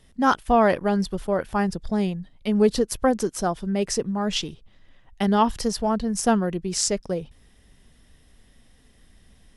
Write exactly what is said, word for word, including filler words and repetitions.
Not far it runs before it finds a plain, in which it spreads itself and makes it marshy, and oft is wont in summer to be sickly.